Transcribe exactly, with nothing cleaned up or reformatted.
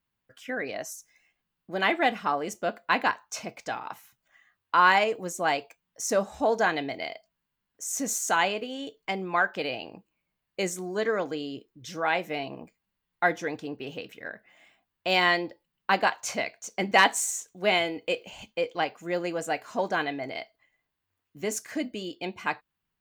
curious. When I read Holly's book, I got ticked off. I was like, so hold on a minute. Society and marketing is literally driving our drinking behavior. And I got ticked. And that's when it, it like really was like, hold on a minute. This could be impacting